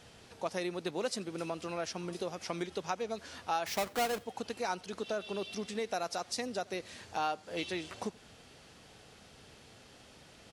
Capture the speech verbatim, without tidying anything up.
কথা এর মধ্যে বলেছেন বিভিন্ন মন্ত্রণালয় সম্মিলিত সম্মিলিতভাবে এবং সরকারের পক্ষ থেকে আন্তরিকতার কোনো ত্রুটি নেই। তারা চাচ্ছেন যাতে এটা খুব